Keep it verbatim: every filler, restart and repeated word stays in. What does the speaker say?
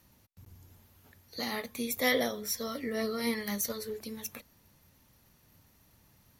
La artista la usó luego en las dos últimas presentaciones.